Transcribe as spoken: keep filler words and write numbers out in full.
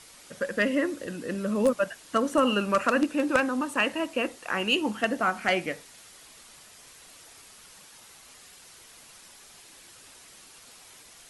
ف- فاهم ال- اللي هو بدأت توصل للمرحلة دي. فهمت بقى ان هما ساعتها كانت عينيهم خدت على حاجة.